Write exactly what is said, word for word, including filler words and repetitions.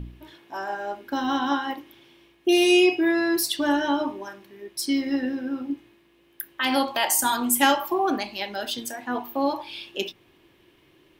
of God. Hebrews twelve, one through two. I hope that song is helpful and the hand motions are helpful. If